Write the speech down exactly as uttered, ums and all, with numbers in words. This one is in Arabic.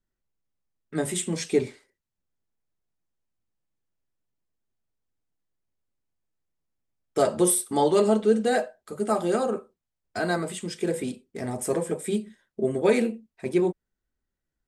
مفيش مشكلة. طيب بص، موضوع الهاردوير ده كقطع غيار انا مفيش مشكلة فيه، يعني هتصرف لك فيه، وموبايل هجيبه